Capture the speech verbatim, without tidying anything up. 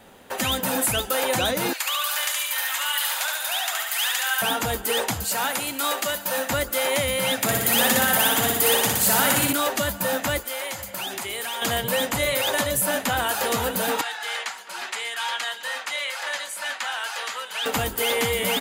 शाही नौबत बजे बज नगारा बजे शाही नौबत बजे मुझे राणल जे कर सदा ढोल बजे मुझे राणल जे कर सदा ढोल बजे।